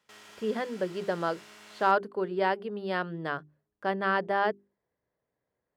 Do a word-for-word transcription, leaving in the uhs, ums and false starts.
ꯊꯤꯍꯟꯕꯒꯤꯗꯃꯛ south ꯀꯣꯔꯤꯌꯥꯒꯤ ꯃꯤꯌꯥꯝꯅ ꯀꯅꯥꯗ